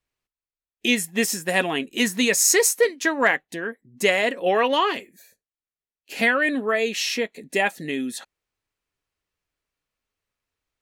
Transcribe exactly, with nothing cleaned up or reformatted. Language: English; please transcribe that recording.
Is this is the headline. Is the assistant director dead or alive? Karen Ray Schick death news.